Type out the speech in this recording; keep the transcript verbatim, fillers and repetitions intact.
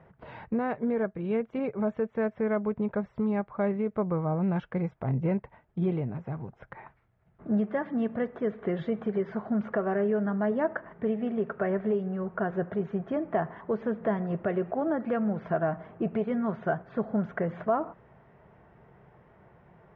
На мероприятии в Ассоциации работников СМИ Абхазии побывала наш корреспондент Елена Заводская. Недавние протесты жителей Сухумского района Маяк привели к появлению указа президента о создании полигона для мусора и переноса Сухумской свалки